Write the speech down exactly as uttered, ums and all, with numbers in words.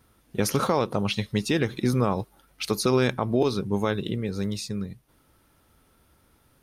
Я слыхал о тамошних метелях и знал, что целые обозы бывали ими занесены.